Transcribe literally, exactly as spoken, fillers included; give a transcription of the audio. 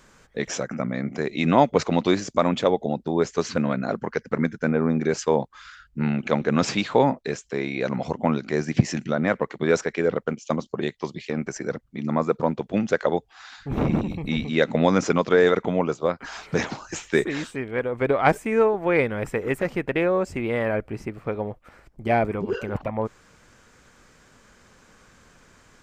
Exactamente. Y no, pues como tú dices, para un chavo como tú, esto es fenomenal porque te permite tener un ingreso mm, que aunque no es fijo, este, y a lo mejor con el que es difícil planear, porque pues ya es que aquí de repente están los proyectos vigentes y, de, y nomás de pronto, pum, se acabó. Y, y, y acomódense en otro día a ver cómo les va. Pero este, Sí, sí, pero, pero ha sido bueno ese, ese ajetreo, si bien al principio fue como, ya, pero ¿por qué no estamos